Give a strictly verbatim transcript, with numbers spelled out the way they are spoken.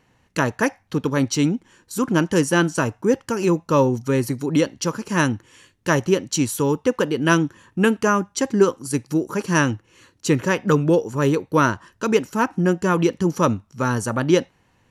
cải cách thủ tục hành chính, rút ngắn thời gian giải quyết các yêu cầu về dịch vụ điện cho khách hàng, cải thiện chỉ số tiếp cận điện năng, nâng cao chất lượng dịch vụ khách hàng, triển khai đồng bộ và hiệu quả các biện pháp nâng cao điện thương phẩm và giá bán điện.